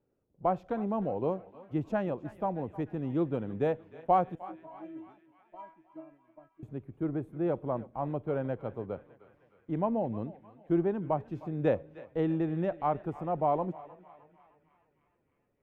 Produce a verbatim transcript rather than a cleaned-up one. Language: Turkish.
Başkan İmamoğlu, geçen yıl İstanbul'un fethinin yıl dönümünde Fatih Camii'ndeki türbesinde yapılan anma törenine katıldı. İmamoğlu'nun türbenin bahçesinde ellerini arkasına bağlamış